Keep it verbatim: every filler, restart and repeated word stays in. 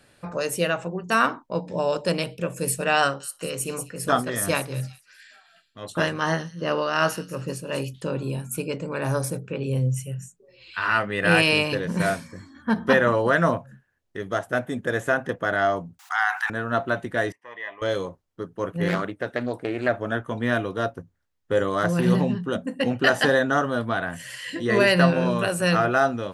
podés ir a la facultad o, o tenés profesorados, que decimos que son También, terciarios. Yo ok. además de abogada soy profesora de historia, así que tengo las dos experiencias. Ah, mira, qué Eh, interesante. Pero bueno, es bastante interesante para, para tener una plática de historia luego, pues, porque no, ahorita tengo que irle a poner comida a los gatos. Pero ha sido un, bueno, pla- un placer enorme, Mara. Y ahí bueno, un estamos placer. hablando.